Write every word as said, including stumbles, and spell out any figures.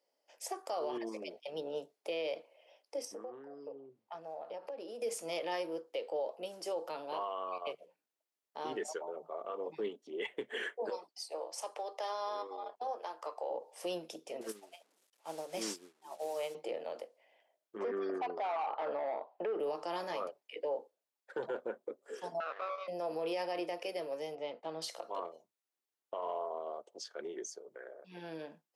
サッカーは初めて見に行って、うん、ですごくあのやっぱりいいですね、ライブってこう臨場感があって。いいですよね、なんかあの雰囲気。そうなんですよ。サポーターのなんかこう雰囲気っていうんですかね、あの熱心な応援っていうので、全然サッカーはあのルールわからないんですけど、はい、その応援の盛り上がりだけでも全然楽しかったです。はい、ああ、確かにいいですよね。うん。